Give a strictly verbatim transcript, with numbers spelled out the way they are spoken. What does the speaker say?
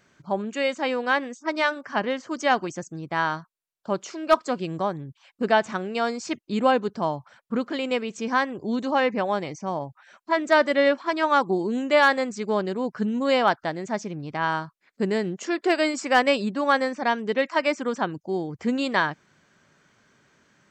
범죄에 사용한 사냥칼을 소지하고 있었습니다. 더 충격적인 건 그가 작년 십일월부터 브루클린에 위치한 우드헐 병원에서 환자들을 환영하고 응대하는 직원으로 근무해왔다는 사실입니다. 그는 출퇴근 시간에 이동하는 사람들을 타겟으로 삼고 등이나